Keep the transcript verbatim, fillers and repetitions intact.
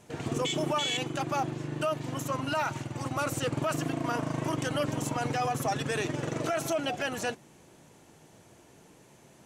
Son pouvoir est incapable. Donc nous sommes là pour marcher pacifiquement pour que notre Ousmane Gawal soit libéré. Personne ne peut nous